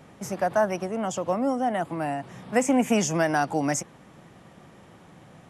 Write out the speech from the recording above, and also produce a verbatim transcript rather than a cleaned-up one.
Στη κατάδικη του νοσοκομείου δεν έχουμε, δεν συνηθίζουμε να ακούμε.